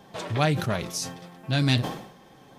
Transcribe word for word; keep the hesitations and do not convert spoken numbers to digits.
Weigh crates. No matter